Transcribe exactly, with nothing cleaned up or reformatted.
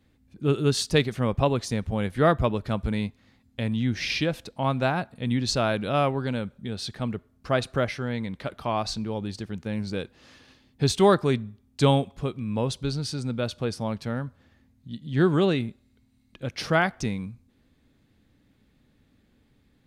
let's take it from a public standpoint. If you are a public company and you shift on that and you decide, oh, we're going to you know succumb to price pressuring and cut costs and do all these different things that historically don't put most businesses in the best place long term, you're really attracting